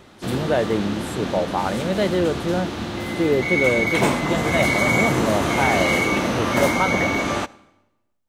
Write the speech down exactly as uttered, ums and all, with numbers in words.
集中在这一次爆发了，因为在这个期间，这个这个这个期间之内，好像没有什么太能够值得看的。